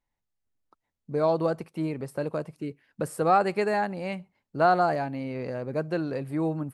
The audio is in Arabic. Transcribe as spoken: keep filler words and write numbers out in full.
بيقعد وقت كتير، بيستهلك وقت كتير، بس بعد كده يعني ايه، لا لا يعني بجد ال- الفيو من